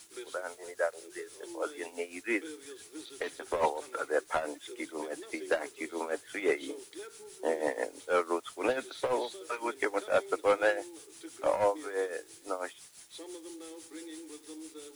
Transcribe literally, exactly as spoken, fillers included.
بودن در اون ازدواج نیریز اتفاق افتاده. پنج کیلومتری ده کیلومتری این رودخونه اتفاق افتاده بود که متاسفانه آب ناش